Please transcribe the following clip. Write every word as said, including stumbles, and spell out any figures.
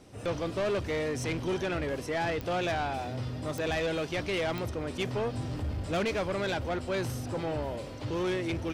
Con todo lo que se inculca en la universidad y toda la, no sé, la ideología que llevamos como equipo, la única forma en la cual puedes como tú inculcar